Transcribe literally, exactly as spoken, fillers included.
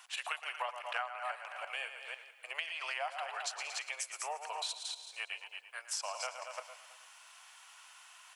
She quickly brought them down and handed them in, and immediately afterwards leaned against the doorpost and saw nothing.